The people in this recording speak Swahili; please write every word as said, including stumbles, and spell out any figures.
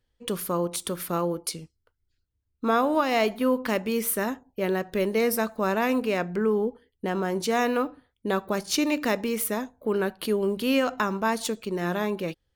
tofauti tofauti. Maua ya juu kabisa yanapendeza kwa rangi ya bluu na manjano, na kwa chini kabisa kuna kiungio ambacho kina rangi ya